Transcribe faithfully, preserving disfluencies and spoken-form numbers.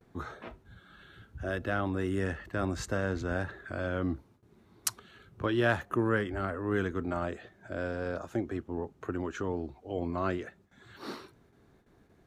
uh, down the uh, down the stairs there. Um, but yeah, great night, really good night. Uh, I think people were up pretty much all all night.